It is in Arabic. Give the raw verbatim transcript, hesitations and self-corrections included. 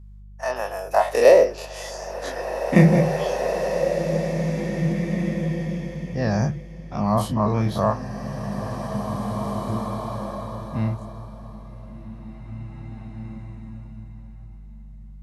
أنا ما تعرفهاش. ياه، أنا معرفش المعلومة دي بصراحة. مم.